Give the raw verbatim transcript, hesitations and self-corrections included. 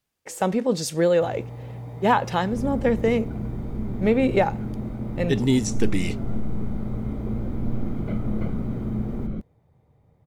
Some people just really like, yeah, time is not their thing. Maybe, yeah. And it needs to be.